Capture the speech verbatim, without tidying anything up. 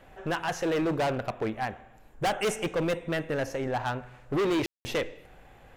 na sila lugar na kapuy-an. That is a commitment nila sa ilahang relationship.